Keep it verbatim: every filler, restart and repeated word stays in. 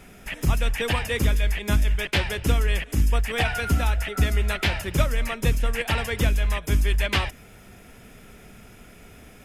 I don't say what they get them in a every territory, but we have to start keep them in a category mandatory. All we get them up if them up.